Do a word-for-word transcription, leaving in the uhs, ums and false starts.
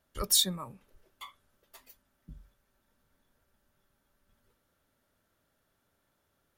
otrzymał.